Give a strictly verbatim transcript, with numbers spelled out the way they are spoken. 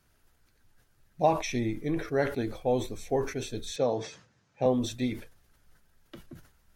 Bakshi incorrectly calls the fortress itself Helm's Deep.